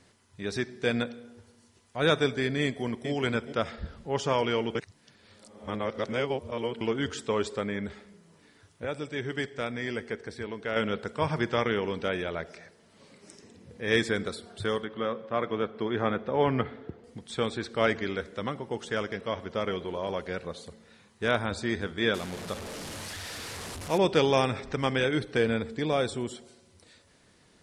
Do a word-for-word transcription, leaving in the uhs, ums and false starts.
Ja sitten ajateltiin niin, kun kuulin, että osa oli ollut neuvottelut yksitoista, niin ajateltiin hyvittää niille, ketkä siellä on käynyt, että kahvitarjoulun tämän jälkeen. Ei sentäs, se oli kyllä tarkoitettu ihan, että on, mutta se on siis kaikille. Tämän kokouksen jälkeen kahvitarjoulu tulee alakerrassa. Jäähän siihen vielä, mutta aloitellaan tämä meidän yhteinen tilaisuus.